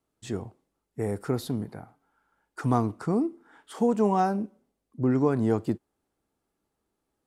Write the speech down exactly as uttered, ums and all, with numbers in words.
예, 그렇습니다. 그만큼 소중한 물건이었기 때문에